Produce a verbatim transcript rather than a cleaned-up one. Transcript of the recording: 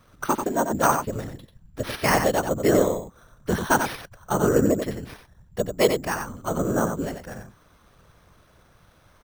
caught another document, the scabbard of a bill, the husk of a remittance, the bedgown of a love letter.